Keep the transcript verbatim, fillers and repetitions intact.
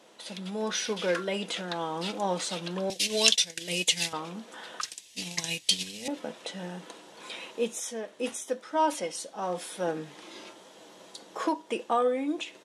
some more sugar later on, or some more water later on. No idea, but uh, it's uh, it's the process of um, cook the orange